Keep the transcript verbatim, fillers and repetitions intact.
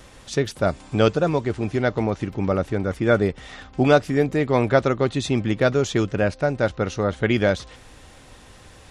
Sexta, no tramo que funciona como circunvalación da cidade. Un accidente con catro coches implicados e outras tantas persoas feridas.